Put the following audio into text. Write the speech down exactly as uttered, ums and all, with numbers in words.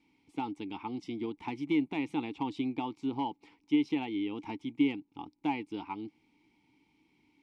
上整个行情由台积电带上来创新高之后，接下来也由台积电啊带着行